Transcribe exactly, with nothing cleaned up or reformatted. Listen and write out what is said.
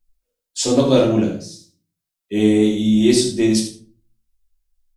son dos cuadrangulares. Eh, y es de,